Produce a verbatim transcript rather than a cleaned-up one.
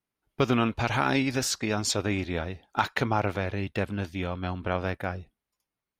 Byddwn yn parhau i ddysgu ansoddeiriau ac ymarfer eu defnyddio mewn brawddegau